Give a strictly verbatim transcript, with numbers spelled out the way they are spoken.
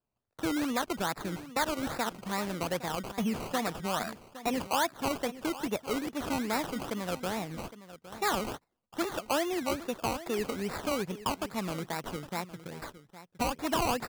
Premium luggage options, Saturday shop time and leather couch, and so much more. And is all priced at fifty to eighty percent less than similar brands. Plus, Quince only works with factories that use shows and ethical manufacturing practices. Talk to dogs.